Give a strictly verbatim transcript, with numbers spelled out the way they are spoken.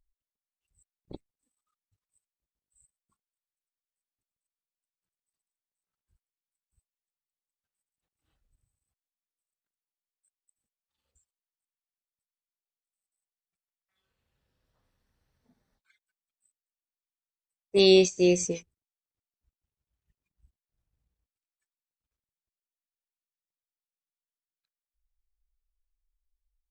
Sì, sì, sì.